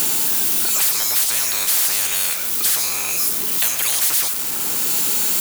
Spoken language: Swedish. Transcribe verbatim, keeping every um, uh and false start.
alltså man måste ändå säga det som en bra säsong.